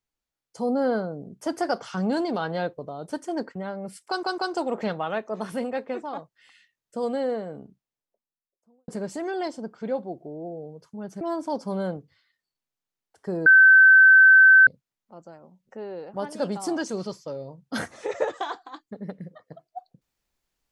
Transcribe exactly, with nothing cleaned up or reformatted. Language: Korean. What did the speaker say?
저는 채채가 당연히 많이 할 거다. 채채는 그냥 습관관관적으로 그냥 말할 거다 생각해서 저는 정말 제가 시뮬레이션을 그려보고 정말 하면서 저는 그 맞아요. 그 마치가 한이가 미친 듯이 웃었어요.